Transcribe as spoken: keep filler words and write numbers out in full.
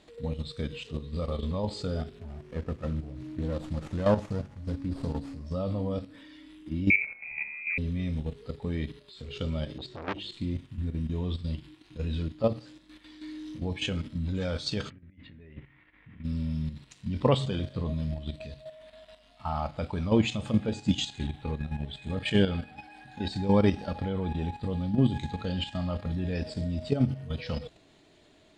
можно сказать, что зарождался этот альбом, переосмыслялся, записывался заново, и имеем вот такой совершенно исторический, грандиозный результат. В общем, для всех любителей не просто электронной музыки, а такой научно-фантастической электронной музыки. Вообще, если говорить о природе электронной музыки, то, конечно, она определяется не тем, о чем